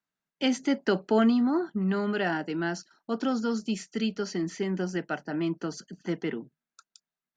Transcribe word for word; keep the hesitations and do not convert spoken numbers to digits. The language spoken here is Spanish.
Este topónimo nombra además otros dos distritos en sendos departamentos de Perú.